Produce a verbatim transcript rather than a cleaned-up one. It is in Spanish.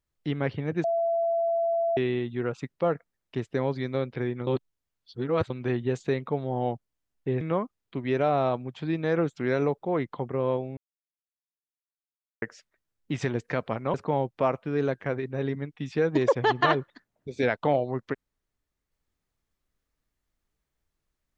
Imagínate eh, Jurassic Park, que estemos viendo entre dinosaurios, donde ya estén como, eh, no, tuviera mucho dinero, estuviera loco y compró un Rex y se le escapa, ¿no? Es como parte de la cadena alimenticia de ese animal. Entonces era como muy